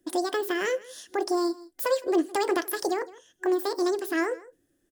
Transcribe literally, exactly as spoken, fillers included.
Estoy ya cansada porque, ¿sabes? Bueno, te voy a contar, ¿sabes que yo comencé el año pasado